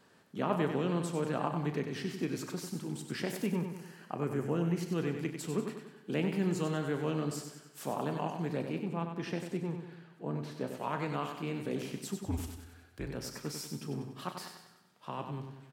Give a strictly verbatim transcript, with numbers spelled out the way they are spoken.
Ja, wir wollen uns heute Abend mit der Geschichte des Christentums beschäftigen, aber wir wollen nicht nur den Blick zurücklenken, sondern wir wollen uns vor allem auch mit der Gegenwart beschäftigen und der Frage nachgehen, welche Zukunft denn das Christentum hat, haben